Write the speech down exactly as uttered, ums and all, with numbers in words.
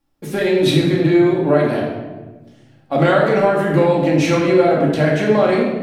Things you can do right now. American Hartford Gold can show you how to protect your money